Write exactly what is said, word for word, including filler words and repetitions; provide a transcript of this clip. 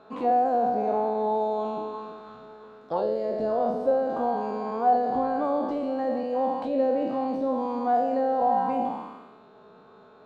كافرون قل يتوفاكم ملك الموت الذي وكل بكم ثم إلى ربكم